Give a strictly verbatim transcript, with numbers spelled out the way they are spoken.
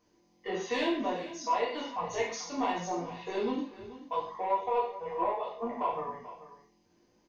Der Film war die zweite von sechs gemeinsamen Filmen von Crawford mit Robert Montgomery.